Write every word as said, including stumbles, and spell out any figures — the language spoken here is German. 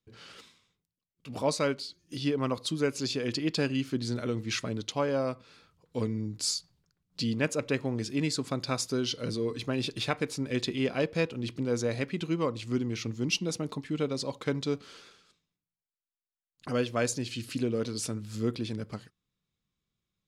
Du brauchst halt hier immer noch zusätzliche L T E-Tarife, die sind alle irgendwie schweineteuer und die Netzabdeckung ist eh nicht so fantastisch. Also ich meine, ich, ich habe jetzt ein L T E-iPad und ich bin da sehr happy drüber und ich würde mir schon wünschen, dass mein Computer das auch könnte. Aber ich weiß nicht, wie viele Leute das dann wirklich in der Praxis